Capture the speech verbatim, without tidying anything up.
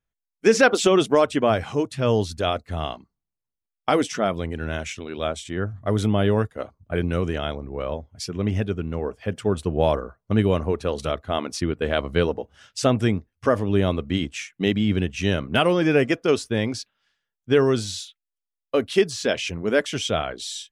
This episode is brought to you by Hotels dot com. I was traveling internationally last year. I was in Mallorca. I didn't know the island well. I said, let me head to the north, head towards the water. Let me go on Hotels dot com and see what they have available. Something preferably on the beach, maybe even a gym. Not only did I get those things, there was a kids session with exercise